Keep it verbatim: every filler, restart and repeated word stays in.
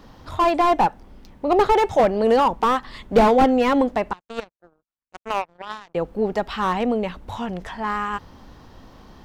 ค่อยได้แบบมึงก็ไม่ค่อยได้ผลมึงนึกออกปะเดี๋ยววันนี้มึงไปปาร์ตี้กับกูรับรองว่าเดี๋ยวกูจะพาให้มึงเนี่ยผ่อนคลาย